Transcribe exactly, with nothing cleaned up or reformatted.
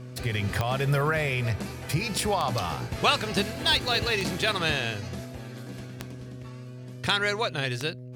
Getting caught in the rain, Pete Schwaba. Welcome to Nightlight, ladies and gentlemen. Conrad, what night is it?